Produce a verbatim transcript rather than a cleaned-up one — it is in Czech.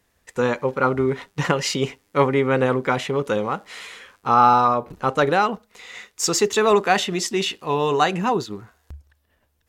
To je opravdu další oblíbené Lukášovo téma. A, a tak dál. Co si třeba, Lukáši, myslíš o Likehouseu?